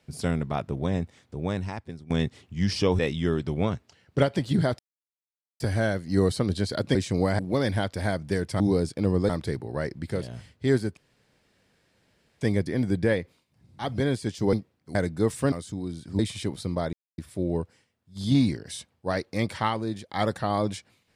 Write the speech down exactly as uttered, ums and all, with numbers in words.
concerned about the win. The win happens when you show that you're the one. But I think you have to have your something just I think where women have to have their time was in a relationship table, right? Because yeah. here's the thing: at the end of the day, I've been in a situation. I had a good friend who was in a relationship with somebody for years, right? In college, out of college,